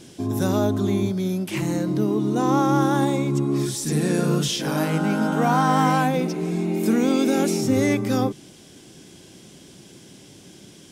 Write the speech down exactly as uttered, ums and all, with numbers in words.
The gleaming candlelight, still shining bright through the sycamore.